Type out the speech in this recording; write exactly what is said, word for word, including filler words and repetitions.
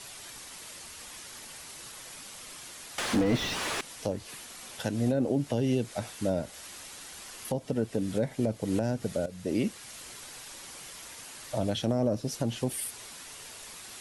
ماشي. طيب خلينا نقول، طيب احنا فترة الرحلة كلها تبقى قد ايه، علشان على اساس هنشوف